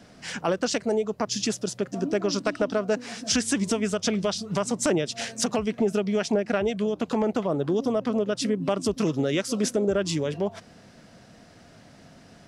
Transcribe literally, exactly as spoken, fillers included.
Ale też jak na niego patrzycie z perspektywy tego, że tak naprawdę wszyscy widzowie zaczęli was, was oceniać. Cokolwiek nie zrobiłaś na ekranie, było to komentowane. Było to na pewno dla ciebie bardzo trudne. Jak sobie z tym radziłaś? Bo